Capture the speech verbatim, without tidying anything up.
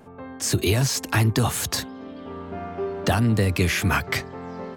Zuerst ein Duft, dann der Geschmack